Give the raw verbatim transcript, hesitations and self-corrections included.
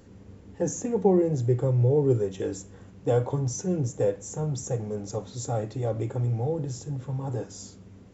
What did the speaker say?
As Singaporeans become more religious, there are concerns that some segments of society are becoming more distant from others